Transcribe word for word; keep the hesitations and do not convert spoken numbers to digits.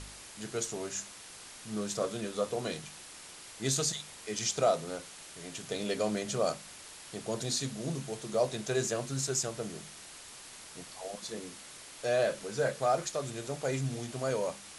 de pessoas nos Estados Unidos atualmente. Isso assim, registrado, né? A gente tem legalmente lá. Enquanto em segundo, Portugal tem trezentos e sessenta mil. Então, assim, é, pois é, claro que os Estados Unidos é um país muito maior.